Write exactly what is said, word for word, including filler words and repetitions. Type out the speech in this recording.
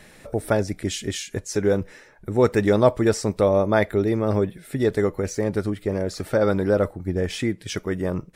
pofázik, és, és egyszerűen volt egy olyan nap, hogy azt mondta Michael Lehman, hogy figyeljetek, akkor ezt a jelentet úgy kéne először felvenni, hogy lerakunk ide egy sírt, és akkor egy ilyen